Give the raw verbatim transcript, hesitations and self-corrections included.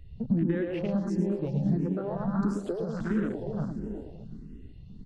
Their transmitting has not disturbed you.